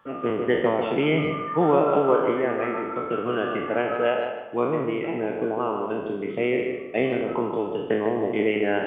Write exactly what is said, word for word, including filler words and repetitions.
D'accord, صحيح. هو هو الأيام عندي تؤثر هنا في فرنسا، ومن لي أن كل عام وأنتم بخير أينما كنتم تستمعون إلينا.